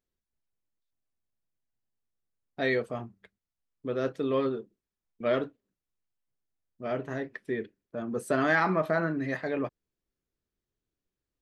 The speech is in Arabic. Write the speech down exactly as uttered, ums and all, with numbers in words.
ايوه فاهم. بدأت اللي هو غيرت غيرت حاجات كتير، فاهم؟ بس ثانوية عامة فعلا هي حاجة